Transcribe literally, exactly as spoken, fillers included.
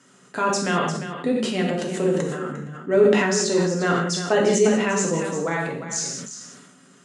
God's Mountain, good camp at the foot of the mountain. Road passes over the mountains, but is impassable for wagons.